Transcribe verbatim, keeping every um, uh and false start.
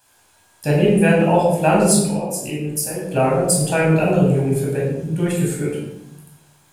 Daneben werden auch auf Landes- und Ortsebene Zeltlager, zum Teil mit anderen Jugendverbänden, durchgeführt.